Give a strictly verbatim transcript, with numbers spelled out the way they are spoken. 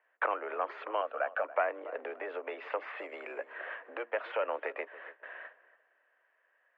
Quand le lancement de la campagne de désobéissance civile, deux personnes ont été